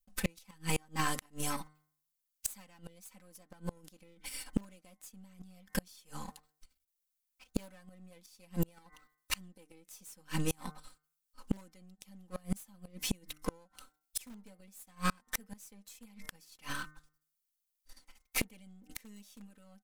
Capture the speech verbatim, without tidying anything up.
앞을 향하여 나아가며 사람을 사로잡아 모으기를 모래같이 많이 할 것이요 열왕을 멸시하며 방백을 취소하며 모든 견고한 성을 비웃고 흉벽을 쌓아 그것을 취할 것이라. 그들은 그 힘으로